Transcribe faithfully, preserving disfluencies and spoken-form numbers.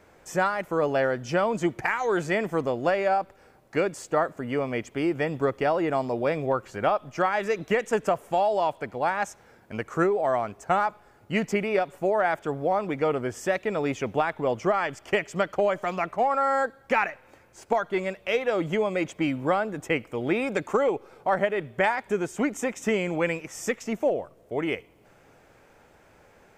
Side for Alara Jones, who powers in for the layup. Good start for U M H B. Then Brooke Elliott on the wing works it up, drives it, gets it to fall off the glass, and the Crew are on top. U T D up four after one. We go to the second. Alicia Blackwell drives, kicks McCoy from the corner. Got it. Sparking an eight oh U M H B run to take the lead. The Crew are headed back to the Sweet sixteen, winning sixty-four forty-eight.